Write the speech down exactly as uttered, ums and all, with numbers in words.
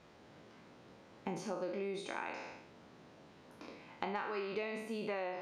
until the glue's dry. And that way you don't see the